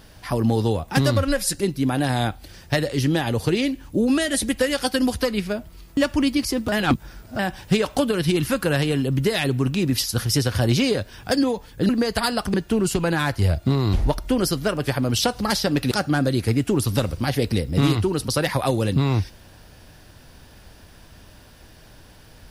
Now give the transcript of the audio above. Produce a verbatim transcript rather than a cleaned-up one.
حول الموضوع. اعتبر نفسك انت معناها هذا اجماع الاخرين ومارس بطريقه مختلفه. لا بوليتيك سي نعم هي قدره، هي الفكره، هي الابداع البورقيبي في السياسه الخارجيه، انه ما يتعلق بتونس ومناعتها. مم. وقت تونس تضربت في حمام الشط ما عادش مكليقات مع امريكا، هذه تونس تضربت ما عادش فيها كلام، هذه تونس مصالحها اولا. مم.